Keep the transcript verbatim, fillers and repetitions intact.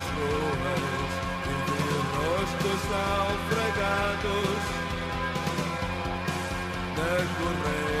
Nuestros naufragados de correr.